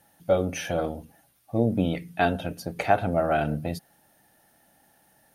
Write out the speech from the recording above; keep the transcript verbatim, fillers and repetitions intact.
Boat Show, Hobie entered the catamaran business.